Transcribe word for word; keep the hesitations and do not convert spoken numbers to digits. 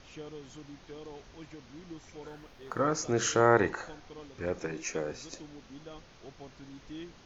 красный шарик пятая часть